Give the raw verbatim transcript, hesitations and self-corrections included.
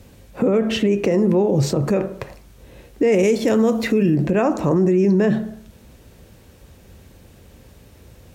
hørt slik en våsakupp. Det er ikke annet tullprat han driver med.